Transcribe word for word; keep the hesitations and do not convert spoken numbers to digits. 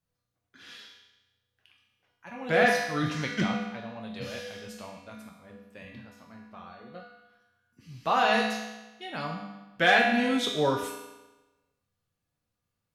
I don't want to do Scrooge McDuck. I don't want to do it. I just don't. That's not my thing. That's not my vibe. But, you know. Bad news or